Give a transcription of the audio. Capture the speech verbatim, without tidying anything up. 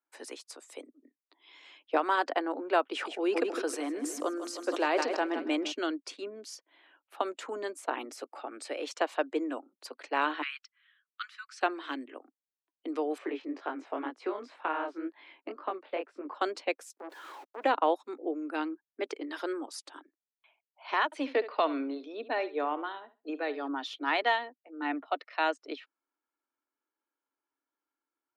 für sich zu finden. Jorma hat eine unglaublich ruhige Präsenz und begleitet damit Menschen und Teams, vom Tun ins Sein zu kommen, zu echter Verbindung, zu Klarheit und wirksamen Handlungen. In beruflichen Transformationsphasen, in komplexen Kontexten oder auch im Umgang mit inneren Mustern. Herzlich willkommen, lieber Jorma, lieber Jorma Schneider, in meinem Podcast Ich